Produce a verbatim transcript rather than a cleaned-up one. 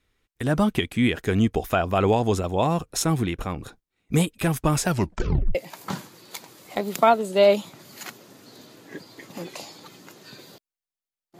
La Banque Q est reconnue pour faire valoir vos avoirs sans vous les prendre. Mais quand vous pensez à votre... Happy Father's Day. Okay.